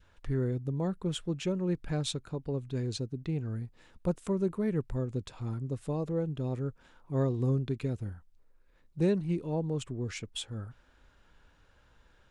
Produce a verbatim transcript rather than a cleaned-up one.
period, the Marquis will generally pass a couple of days at the deanery, but for the greater part of the time the father and daughter are alone together. Then he almost worships her.